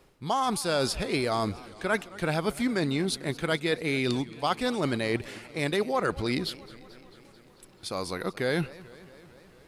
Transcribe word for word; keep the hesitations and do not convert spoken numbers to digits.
Mom says, hey, um, could I could I have a few menus, and could I get a vodka and lemonade and a water, please? So I was like, okay.